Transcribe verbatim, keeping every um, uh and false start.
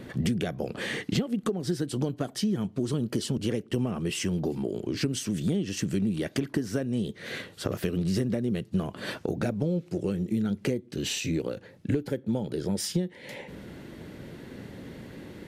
du Gabon. J'ai envie de commencer cette seconde partie en posant une question directement à M. Ngomo. Je me souviens, je suis venu il y a quelques années, ça va faire une dizaine d'années maintenant, au Gabon pour une, une enquête sur le traitement des anciens.